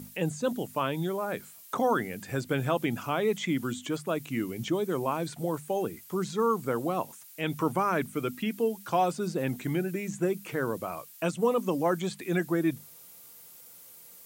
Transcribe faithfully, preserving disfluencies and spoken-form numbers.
and simplifying your life. Corient has been helping high achievers just like you enjoy their lives more fully, preserve their wealth, and provide for the people, causes, and communities they care about. As one of the largest integrated